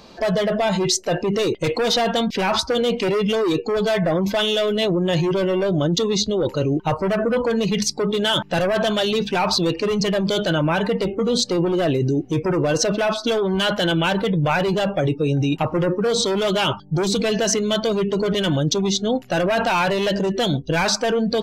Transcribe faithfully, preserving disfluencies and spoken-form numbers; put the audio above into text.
దడప hits తప్పితే ఎక్కువ శాతం ఫ్లాప్స్ తోనే కెరీర్ లో ఎక్కువగా డౌన్ ఫాల్ లోనే ఉన్న హీరోలలో మంచు విష్ణు ఒకరు. అప్పుడప్పుడు కొన్ని హిట్స్ కొట్టినా తర్వాత మళ్ళీ ఫ్లాప్స్ వెక్కిరించడంతో తన మార్కెట్ ఎప్పుడూ స్టేబుల్ గా లేదు. ఇప్పుడు వరుస ఫ్లాప్స్ లో ఉన్న తన మార్కెట్ భారీగా పడిపోయింది. అప్పుడెప్పుడో సోలోగా దూసుకెళ్తా సినిమాతో హిట్ కొట్టిన మంచు విష్ణు తర్వాత ఆరేళ్ల క్రితం రాజ్ తరుణ్ తో